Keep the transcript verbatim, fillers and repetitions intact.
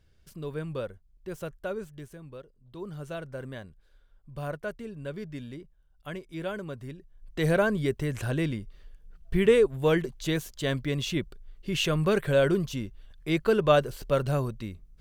November ते सत्तावीस डिसेंबर दोन हजार दरम्यान भारतातील नवी दिल्ली आणि इराणमधील तेहरान येथे झालेली फिडे वर्ल्ड चेस चॅम्पियनशिप ही शंभर खेळाडूंची एकल बाद स्पर्धा होती.